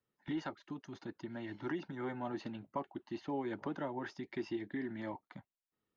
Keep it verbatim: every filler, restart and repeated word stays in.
Lisaks tutvustati meie turismivõimalusi ning pakuti sooje põdravorstikesi ja külmi jooke.